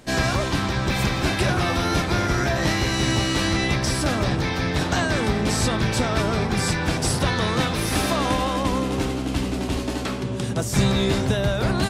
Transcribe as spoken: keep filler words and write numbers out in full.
I seen you there.